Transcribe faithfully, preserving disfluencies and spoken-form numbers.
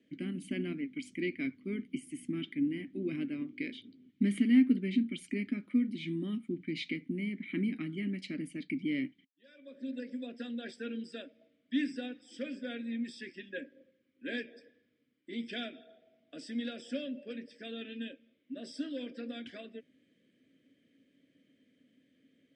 دان سناوی پرسکریکا کرد استثمار کرنه و وحدام کر. مثلا کد بیشن پرسکریکا کرد جماف و پیشکتنه به همه آلیان me çareser kiriye. Diyarbakır'daki vatandaşlarımıza bizzat söz verdiğimiz şekilde red, inkar, asimilasyon politikalarını nasıl ortadan kaldır